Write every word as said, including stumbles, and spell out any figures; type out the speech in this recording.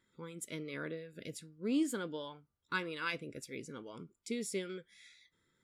points and narrative, it's reasonable. I mean, I think it's reasonable to assume